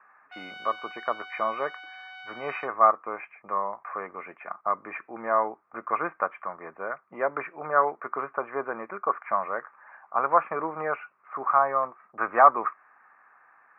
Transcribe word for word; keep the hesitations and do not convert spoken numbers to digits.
i bardzo ciekawych książek wniesie wartość do Twojego życia. Abyś umiał wykorzystać tą wiedzę i abyś umiał wykorzystać wiedzę nie tylko z książek, ale właśnie również słuchając wywiadów